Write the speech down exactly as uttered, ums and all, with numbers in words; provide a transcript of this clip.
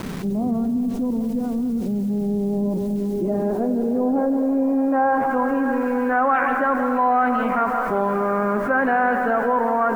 الله ترجع الأمور يا أيها الناس إن وعد الله حق فلا تغرنكم